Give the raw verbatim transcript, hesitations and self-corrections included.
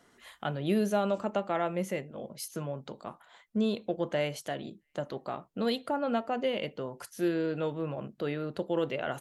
あのユーザーの方から目線の質問とかにお答えしたりだとかの一環の中で、えっと、靴の部門というところでやら